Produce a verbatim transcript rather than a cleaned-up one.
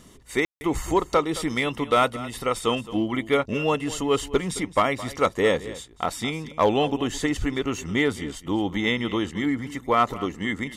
fez do fortalecimento da administração pública uma de suas principais estratégias. Assim, ao longo dos seis primeiros meses do biênio dois mil e vinte e quatro a dois mil e vinte